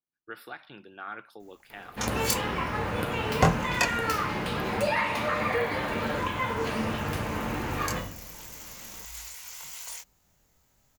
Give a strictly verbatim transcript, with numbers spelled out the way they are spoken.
reflecting the nautical locale.